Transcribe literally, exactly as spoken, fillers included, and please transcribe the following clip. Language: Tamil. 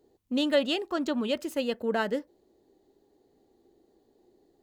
நீங்கள் ஏன் கொஞ்சம் முயற்சி செய்யக்கூடாது?